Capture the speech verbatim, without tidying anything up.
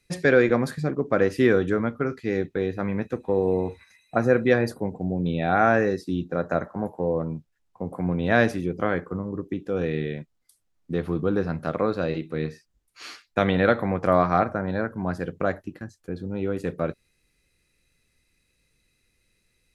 pero digamos que es algo parecido. Yo me acuerdo que pues a mí me tocó hacer viajes con comunidades y tratar como con, con comunidades y yo trabajé con un grupito de, de fútbol de Santa Rosa y pues también era como trabajar, también era como hacer prácticas, entonces uno iba y se